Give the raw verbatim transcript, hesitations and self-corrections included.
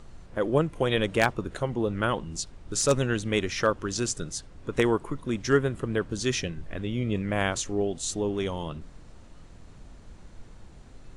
At one point in a gap of the Cumberland Mountains, the Southerners made a sharp resistance, but they were quickly driven from their position, and the Union mass rolled slowly on.